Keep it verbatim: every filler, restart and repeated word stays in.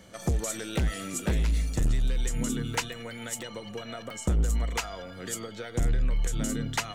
Vale line, line. Jaji leleng wale leleng when I get a bona bansa de marao. Rilo jaga rino pela rin trao.